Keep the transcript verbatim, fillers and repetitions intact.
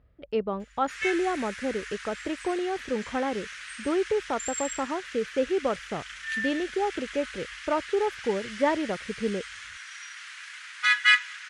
ଏବଂ ଅଷ୍ଟ୍ରେଲିଆ ମଧ୍ୟରେ ଏକ ତ୍ରିକୋଣୀୟ ଶୃଙ୍ଖଳାରେ ଦୁଇଟି ଶତକ ସହ ସେ ସେହି ବର୍ଷ ଦିନିକିଆ କ୍ରିକେଟରେ ପ୍ରଚୁର ସ୍କୋର ଜାରି ରଖିଥିଲେ ।